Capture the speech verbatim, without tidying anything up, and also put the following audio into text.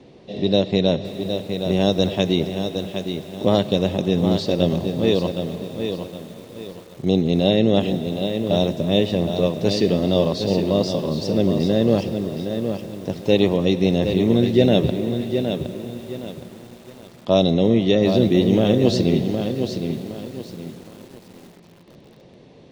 بلا خلاف لهذا الحديث، وهكذا حديث أم سلمة غيره من إناء واحد. قالت عائشة: تغتسل أنا ورسول الله صلى الله عليه وسلم من إناء واحد تختلف أيدينا فيه من الجنابة. قال النووي: جائز بإجماع المسلمين.